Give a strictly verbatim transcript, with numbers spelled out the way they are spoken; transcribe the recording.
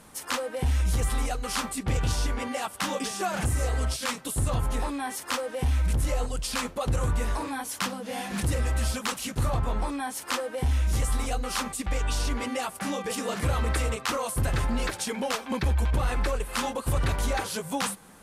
в клубе. Если я нужен тебе, ищи меня в клубе. Еще раз. Где лучшие тусовки? У нас в клубе. Где лучшие подруги? У нас в клубе. Где люди живут хип-хопом? У нас в клубе. Если я нужен тебе, ищи меня в клубе. Килограммы денег просто ни к чему. Мы покупаем доли в клубах, вот как я живу.